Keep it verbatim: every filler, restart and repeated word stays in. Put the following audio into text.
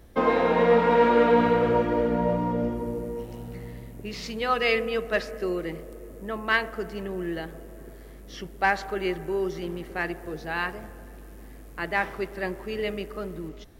Il Signore è il mio pastore, non manco di nulla. Su pascoli erbosi mi fa riposare, ad acque tranquille mi conduce.